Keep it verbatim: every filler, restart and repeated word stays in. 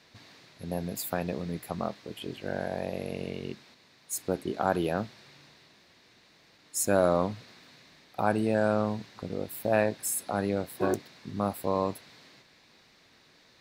And then let's find it when we come up, which is right, split the audio. So, audio, go to effects, audio effect, muffled.